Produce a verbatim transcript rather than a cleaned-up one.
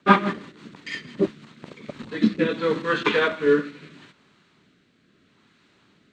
Sixth canto, first chapter.